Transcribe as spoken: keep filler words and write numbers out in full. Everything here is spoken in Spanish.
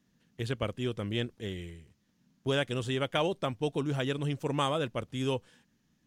ese partido también eh, pueda que no se lleve a cabo. Tampoco Luis ayer nos informaba del partido